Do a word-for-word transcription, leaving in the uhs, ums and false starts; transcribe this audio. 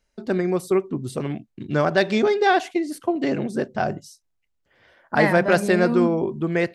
também mostrou tudo, só não, não a da Gale eu ainda acho que eles esconderam os detalhes. Aí É, a vai da pra cena Gale. do, do metrô